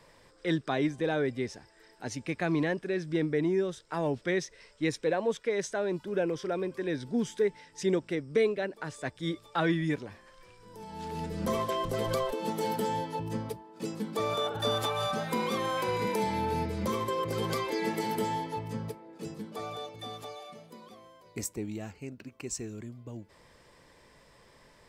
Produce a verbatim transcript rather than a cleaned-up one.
el país de la belleza. Así que caminantes, bienvenidos a Vaupés y esperamos que esta aventura no solamente les guste, sino que vengan hasta aquí a vivirla. Este viaje enriquecedor en Vaupés